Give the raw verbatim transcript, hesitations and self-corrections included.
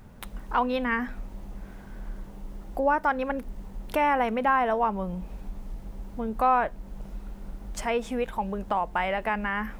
เอางี้นะกูว่าตอนนี้มันแก้อะไรไม่ได้แล้วว่ะมึงมึงก็ใช้ชีวิตของมึงต่อไปแล้วกันนะ